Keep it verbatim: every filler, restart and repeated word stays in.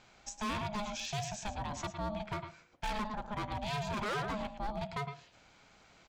Ministério da Justiça e Segurança Pública, pela Procuradoria-Geral da República